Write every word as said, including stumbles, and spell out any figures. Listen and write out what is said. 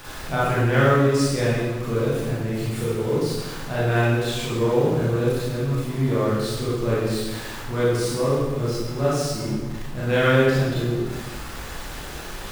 After narrowly scanning the cliff and making footholds, I managed to roll and lift him a few yards to a place where the slope was less steep, and there I attempted